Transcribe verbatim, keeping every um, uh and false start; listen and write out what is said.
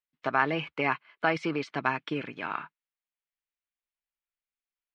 viihdyttävää lehteä tai sivistävää kirjaa.